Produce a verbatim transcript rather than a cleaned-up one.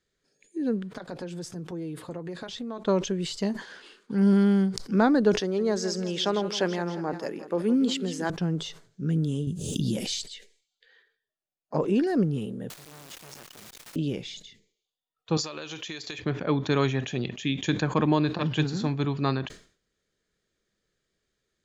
Taka też występuje i w chorobie Hashimoto oczywiście. Hmm, mamy do czynienia ze zmniejszoną przemianą materii. Powinniśmy zacząć mniej jeść. O ile mniej my powinniśmy zacząć jeść? To zależy, czy jesteśmy w eutyrozie, czy nie. Czyli czy te hormony tarczycy mhm. są wyrównane.